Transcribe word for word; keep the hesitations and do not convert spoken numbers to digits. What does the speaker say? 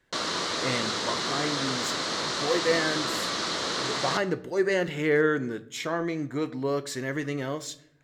And behind these boy bands, behind the boy band hair and the charming good looks and everything else,